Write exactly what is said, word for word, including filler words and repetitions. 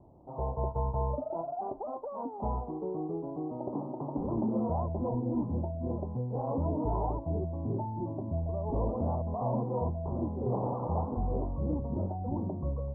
Blowing up all your speakers.